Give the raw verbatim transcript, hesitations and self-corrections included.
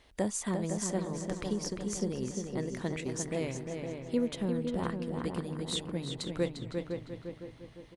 Thus, having settled the peace of the cities and the countries there, he returned back in the beginning of spring to Britain.